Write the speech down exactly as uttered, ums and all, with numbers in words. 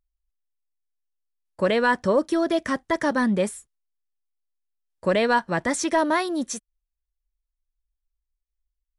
これは東京で買ったカバンです。これは私が毎日